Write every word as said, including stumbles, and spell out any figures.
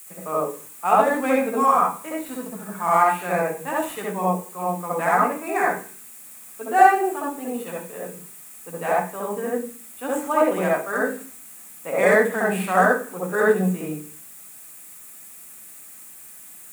But others wave them off. It's just a precaution. That ship won't go down again. But then something shifted. The deck tilted, just slightly at first. The air turned sharp with urgency.